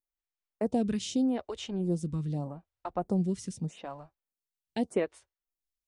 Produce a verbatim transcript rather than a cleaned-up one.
Это обращение очень ее забавляло, а потом вовсе смущало. Отец.